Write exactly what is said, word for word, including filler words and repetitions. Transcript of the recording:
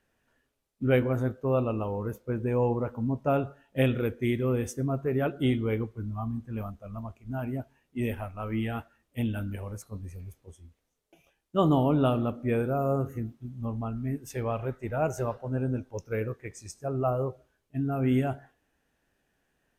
luego hacer todas las labores pues, de obra como tal, el retiro de este material y luego pues, nuevamente levantar la maquinaria y dejar la vía en las mejores condiciones posibles. No, no, la, la piedra normalmente se va a retirar, se va a poner en el potrero que existe al lado en la vía